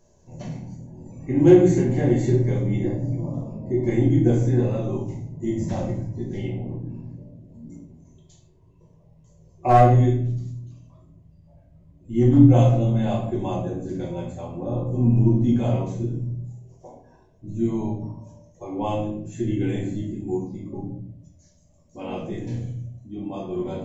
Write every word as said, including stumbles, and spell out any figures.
इनमें भी संख्या निश्चित कर दी है कि कहीं भी दस से ज्यादा लोग एक साथ इकट्ठे नहीं होंगे। आज ये भी प्रार्थना मैं आपके माध्यम से करना चाहूंगा उन मूर्तिकारों से जो भगवान श्री गणेश जी की मूर्ति को बनाते हैं, जो माँ दुर्गा